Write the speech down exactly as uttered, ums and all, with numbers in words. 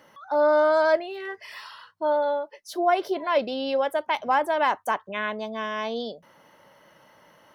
เออ เนี่ย เออ ช่วยคิดหน่อยดีว่าจะแตะ ว่าจะแบบจัดงานยังไง?